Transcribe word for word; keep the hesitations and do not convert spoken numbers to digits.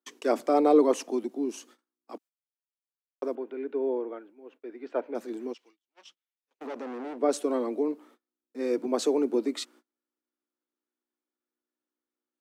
και αυτά ανάλογα στους κωδικούς αποτελείται ο Οργανισμός Παιδική Σταθμή Αθλητισμός Πολιτισμός, κατανομή βάσει των αναγκών ε, που μας έχουν υποδείξει